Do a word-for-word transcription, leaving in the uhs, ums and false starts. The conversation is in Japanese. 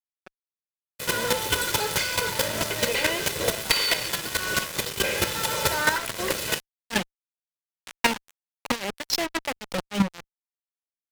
私は見たことないんだ